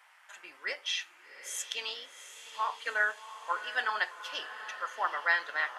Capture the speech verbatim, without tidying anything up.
To be rich, skinny, popular, or even own a cape to perform a random act.